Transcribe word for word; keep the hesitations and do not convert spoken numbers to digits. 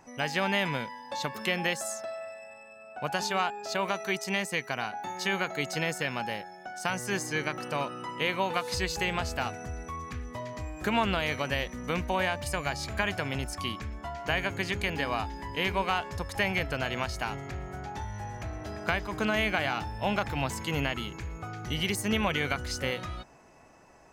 ラジオネームショップケンです。私は小学いちねん生から中学いちねん生まで算数数学と英語を学習していました。公文の英語で文法や基礎がしっかりと身につき、大学受験では英語が得点源となりました。外国の映画や音楽も好きになり、イギリスにも留学して